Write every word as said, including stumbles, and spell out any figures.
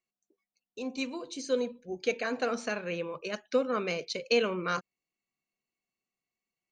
In tivù ci sono i Pooh che cantano a Sanremo e attorno a me c'è Elon Musk